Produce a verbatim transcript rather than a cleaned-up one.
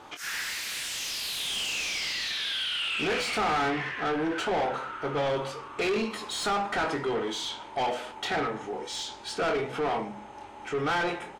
Next time I will talk about eight subcategories of tenor voice, starting from dramatic,